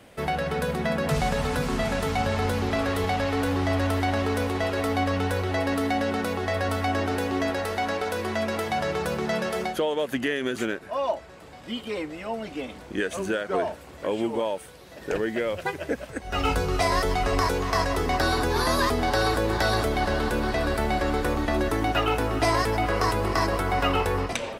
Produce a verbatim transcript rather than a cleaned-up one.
It's all about the game, isn't it? Oh, the game, the only game. Yes, Oval exactly. Golf, Oval sure. Golf. There we go.